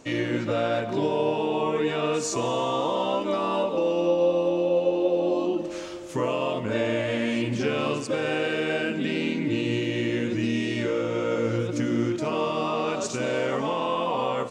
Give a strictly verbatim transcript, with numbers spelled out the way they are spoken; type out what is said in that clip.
Hear that glorious song of old, from angels bending near the earth to touch their hearts.